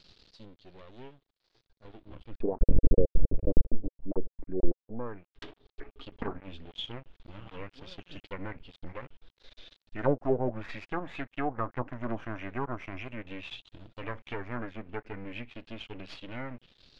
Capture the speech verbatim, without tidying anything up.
signes qui est derrière, avec ma structure les lamelles qui produisent le son, hein, voilà, c'est ces petites lamelles qui sont là. Et donc on rend le système, c'est qu'il y a quand on veut le changer d'heure, on changeait de disque. Alors qu'avant les autres boîtes à musique c'était sur des cylindres,